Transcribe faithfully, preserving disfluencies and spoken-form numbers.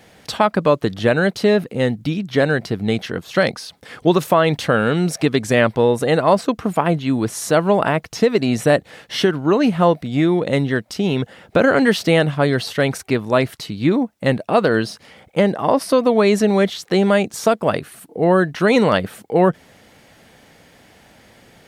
talk about the generative and degenerative nature of strengths. We'll define terms, give examples, and also provide you with several activities that should really help you and your team better understand how your strengths give life to you and others, and also the ways in which they might suck life or drain life or